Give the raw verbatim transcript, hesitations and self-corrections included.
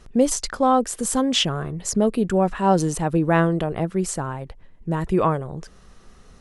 Mist clogs the sunshine. Smoky dwarf houses have we round on every side. Matthew Arnold.